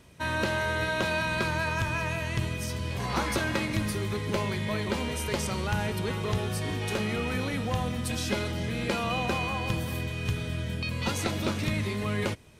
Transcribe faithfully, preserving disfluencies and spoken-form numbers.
I'm turning into the crawling boy who mistakes sunlight with bolts. Do you really want to shut me off? I'm suffocating where you're